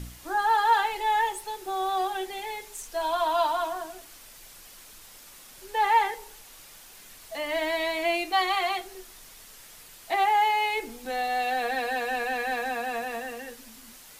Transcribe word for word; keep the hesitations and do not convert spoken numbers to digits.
bright as the morning star. Amen, amen, amen.